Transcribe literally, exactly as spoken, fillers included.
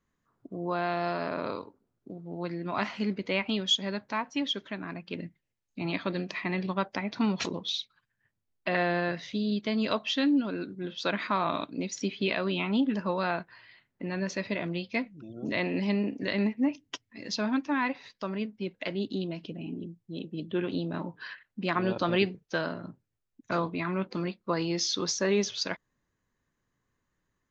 و... والمؤهل بتاعي والشهادة بتاعتي وشكرا على كده. يعني اخد امتحان اللغة بتاعتهم وخلاص. آه في تاني اوبشن واللي بصراحة نفسي فيه قوي، يعني اللي هو ان انا اسافر امريكا. ايوه. لان هن... لان هناك شبه ما انت عارف التمريض بيبقى ليه قيمة كده، يعني بي- بيدوله قيمة وبيعاملوا اه التمريض، او بيعاملوا التمريض كويس، والسيريز بصراحة